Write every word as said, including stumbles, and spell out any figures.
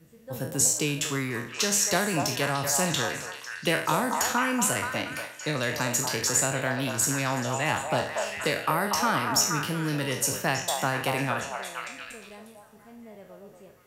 At the stage where you're just starting to get off center, there are times, I think, you know, there are times it takes us out at our knees, and we all know that, but there are times we can limit its effect by getting out